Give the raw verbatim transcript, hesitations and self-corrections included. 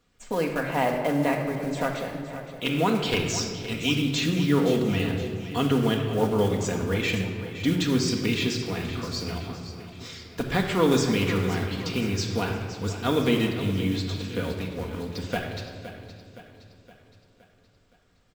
For head and neck reconstruction. In one case, an eighty-two-year-old man underwent orbital exoneration due to a sebaceous gland carcinoma. The pectoralis major myocutaneous flap was elevated and used to fill the orbital defect.